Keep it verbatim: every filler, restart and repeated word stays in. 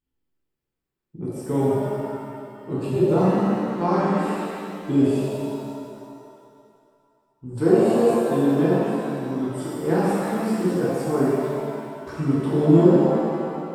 Let's go. Okay, dann frage ich dich, welches Element wurde zuerst künstlich erzeugt? Pluton